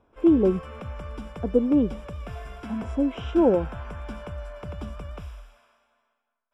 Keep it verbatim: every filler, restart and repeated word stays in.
feeling a beneath and so sure.